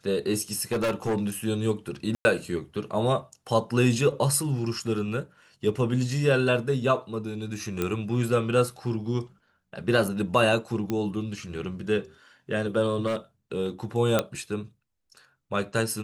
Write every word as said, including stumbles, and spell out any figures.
İşte eskisi kadar kondisyonu yoktur. İlla ki yoktur. Ama patlayıcı asıl vuruşlarını yapabileceği yerlerde yapmadığını düşünüyorum. Bu yüzden biraz kurgu, ya biraz da bayağı kurgu olduğunu düşünüyorum. Bir de yani ben ona e, kupon yapmıştım. Mike Tyson